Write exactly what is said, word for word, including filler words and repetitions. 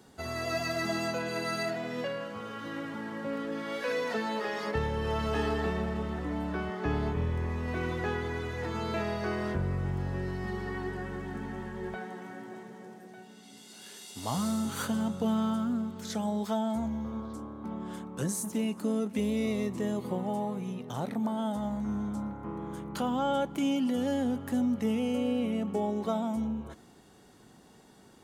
Махаббат жалған, бізде көп еді ғой арман. Қателік кімде болған,